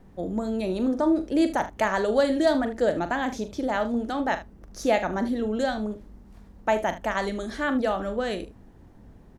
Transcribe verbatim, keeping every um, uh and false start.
โอ้มึงอย่างนี้มึงต้องรีบจัดการแล้วเว้ยเรื่องมันเกิดมาตั้งอาทิตย์ที่แล้วมึงต้องแบบเคลียร์กับมันให้รู้เรื่องมึงไปจัดการเลยมึงห้ามยอมนะเว้ย